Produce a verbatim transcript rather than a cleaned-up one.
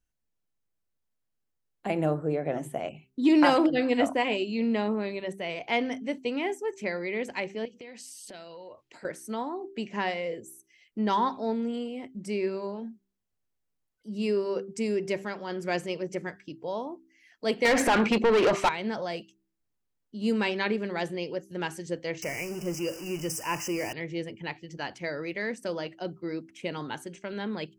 I know who you're going to say. You know who I'm going to say. You know who I'm going to say. And the thing is with tarot readers, I feel like they're so personal because not only do you do different ones resonate with different people, like there are some people that you'll find that like you might not even resonate with the message that they're sharing because you you just actually your energy isn't connected to that tarot reader. So like a group channel message from them, like